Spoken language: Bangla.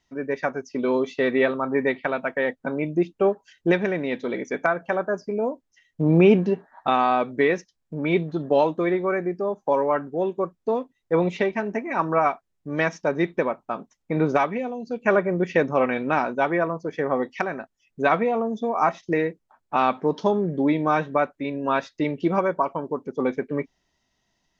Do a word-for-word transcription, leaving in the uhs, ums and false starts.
মাদ্রিদের সাথে ছিল, সে রিয়াল মাদ্রিদের খেলাটাকে একটা নির্দিষ্ট লেভেলে নিয়ে চলে গেছে। তার খেলাটা ছিল মিড বেস্ট, মিড বল তৈরি করে দিত, ফরওয়ার্ড গোল করত এবং সেইখান থেকে আমরা ম্যাচটা জিততে পারতাম। কিন্তু জাভি আলোনসোর খেলা কিন্তু সে ধরনের না, জাভি আলোনসো সেভাবে খেলে না। জাভি আলোনসো আসলে আহ প্রথম দুই মাস বা তিন মাস টিম কিভাবে পারফর্ম করতে চলেছে তুমি